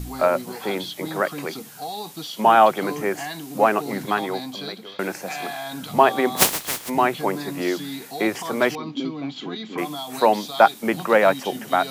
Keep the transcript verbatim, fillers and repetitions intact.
uh, the scene incorrectly. My argument is, why not use manual and make your own assessment? My, the importance from my point of view is to measure from that mid-grey I talked about.